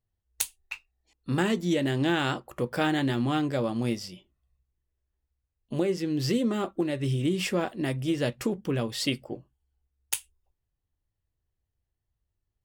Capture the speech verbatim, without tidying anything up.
Maji yanang'aa kutokana na mwanga wa mwezi. Mwezi mzima unadhihirishwa na giza tupu la usiku.